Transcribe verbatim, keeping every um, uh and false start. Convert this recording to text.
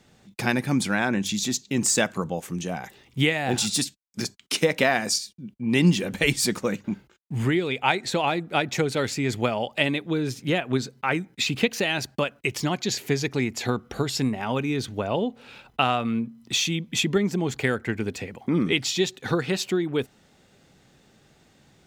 kind of comes around and she's just inseparable from Jack. Yeah. And she's just this kick-ass ninja, basically. Really, I so I, I chose R C as well, and it was yeah, it was I. She kicks ass, but it's not just physically; it's her personality as well. Um, she she brings the most character to the table. Mm. It's just her history with